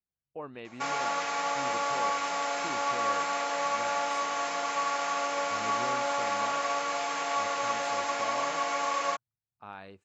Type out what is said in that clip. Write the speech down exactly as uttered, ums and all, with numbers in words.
Or maybe more. He's a tourist. Who cares? Next. I've learned so much. I've come so far. I